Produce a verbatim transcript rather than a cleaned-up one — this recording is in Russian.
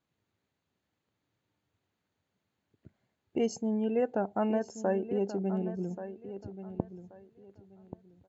песня niletto анет сай я тебя не люблю